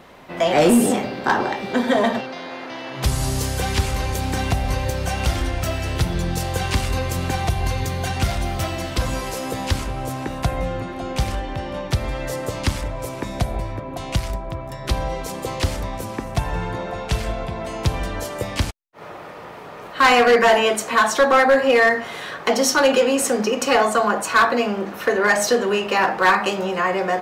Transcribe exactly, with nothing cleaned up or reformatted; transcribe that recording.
Thanks. Amen. Bye-bye. Hi everybody, it's Pastor Barbara here. I just want to give you some details on what's happening for the rest of the week at Bracken United Methodist